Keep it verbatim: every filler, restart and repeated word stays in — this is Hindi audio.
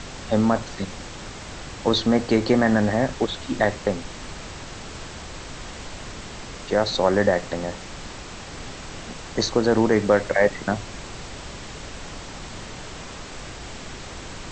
हिम्मत सिंह, उसमें के के मेनन है, उसकी एक्टिंग क्या सॉलिड एक्टिंग है। इसको ज़रूर एक बार ट्राई देना।